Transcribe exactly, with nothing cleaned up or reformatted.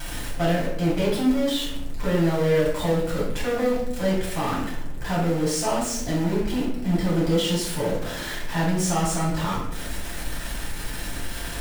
Butter a baking dish, put in a layer of cold cooked turtle, flaked fond. Cover with sauce and repeat until the dish is full, having sauce on top.